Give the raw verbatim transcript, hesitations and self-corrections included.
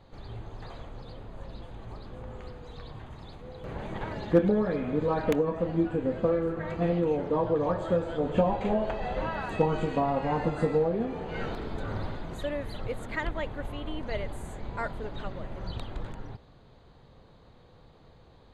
Good morning. We'd like to welcome you to the third annual Dogwood Arts Festival Chalk Walk, sponsored by Rompin Savoia. Sort of, it's kind of like graffiti, but it's art for the public.